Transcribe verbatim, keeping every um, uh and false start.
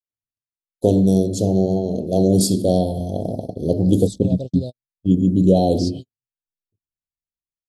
con eh, diciamo, la musica, la con pubblicazione la partita. di, di Billie Eilish. Sì.